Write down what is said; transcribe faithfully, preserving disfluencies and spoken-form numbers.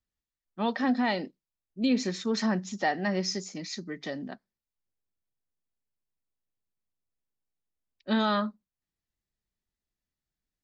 然后看看历史书上记载的那些事情是不是真的。嗯